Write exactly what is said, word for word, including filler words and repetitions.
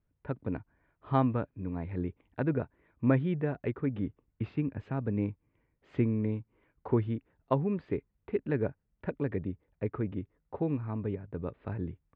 ꯊꯛꯄꯅ ꯍꯥꯝꯕ ꯅꯨꯡꯉꯥꯏꯍꯜꯂꯤ ꯑꯗꯨꯒ ꯃꯍꯤꯗ ꯑꯩꯈꯣꯏꯒꯤ ꯏꯁꯤꯡ ꯑꯁꯥꯕꯅꯦ ꯁꯤꯡꯅꯦ ꯈꯣꯏꯍꯤ ꯑꯍꯨꯝꯁꯦ ꯊꯤꯠꯂꯒ ꯊꯛꯂꯒꯗꯤ ꯑꯩꯈꯣꯏꯒꯤ ꯈꯣꯡ ꯍꯥꯝꯕ ꯌꯥꯗꯕ ꯐꯍꯜꯂꯤ꯫